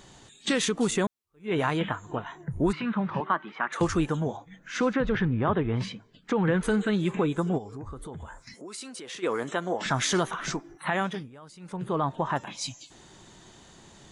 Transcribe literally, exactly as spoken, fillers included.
这时顾玄和月牙也赶了过来，吴昕从头发底下抽出一个木偶，说这就是女妖的原型。众人纷纷疑惑一个木偶如何作怪。吴昕解释有人在木偶上施了法术，才让这女妖兴风作浪祸害百姓。